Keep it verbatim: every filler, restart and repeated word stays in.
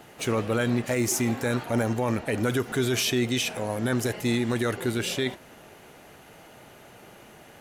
kapcsolatban lenni helyi szinten, hanem van egy nagyobb közösség is, a nemzeti magyar közösség.